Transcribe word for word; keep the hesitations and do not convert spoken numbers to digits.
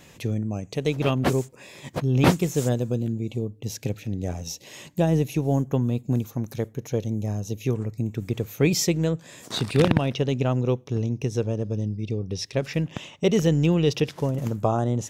join my Telegram group. Link is available in video description, guys. Guys, if you want to make money from crypto trading, guys, if you're looking to get a free signal, so join my Telegram group. Link is available in video description. It is a new listed coin and Binance